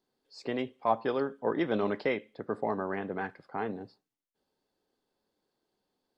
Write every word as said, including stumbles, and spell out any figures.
skinny, popular, or even own a cape to perform a random act of kindness.